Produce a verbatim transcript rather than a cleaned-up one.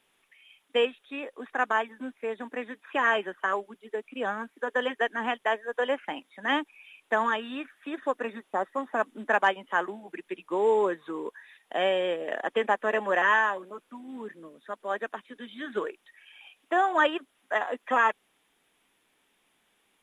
desde que os trabalhos não sejam prejudiciais à saúde da criança e do adolescente, na realidade do adolescente, né? Então, aí, se for prejudicial, se for um trabalho insalubre, perigoso, é, atentatório moral, noturno, só pode a partir dos dezoito. Então, aí, é, claro,